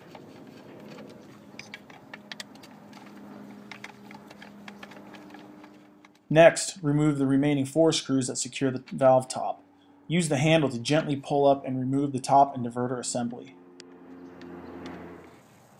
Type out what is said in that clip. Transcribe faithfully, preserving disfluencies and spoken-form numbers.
Next, remove the remaining four screws that secure the valve top. Use the handle to gently pull up and remove the top and diverter assembly.